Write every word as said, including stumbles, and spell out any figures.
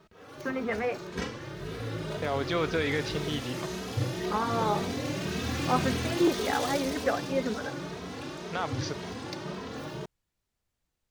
兄弟姐妹。对啊，我就只有一个亲弟弟嘛。哦，哦，是亲弟弟啊，我还以为是表弟什么的。那不是。